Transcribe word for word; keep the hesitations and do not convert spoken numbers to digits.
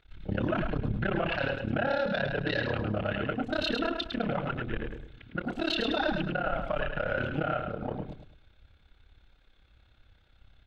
يلاه كنت دير مرحلة ما بعد بيع الوان المغاربة، ما كناش يلاه كيما مع واحد ديالي، ما كناش يلاه عجبنا فريق عجبنا